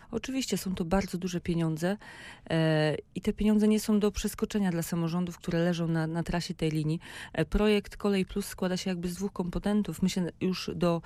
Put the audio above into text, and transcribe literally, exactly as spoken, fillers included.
Oczywiście są to bardzo duże pieniądze e, i te pieniądze nie są do przeskoczenia dla samorządów, które leżą na, na trasie tej linii. E, projekt Kolej Plus składa się jakby z dwóch komponentów. My się już do